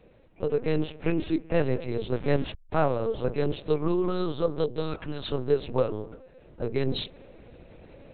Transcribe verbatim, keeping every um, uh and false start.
but against principalities, against powers, against the rulers of the darkness of this world, against